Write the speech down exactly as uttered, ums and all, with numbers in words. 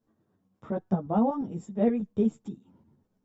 Prata Bawang is very tasty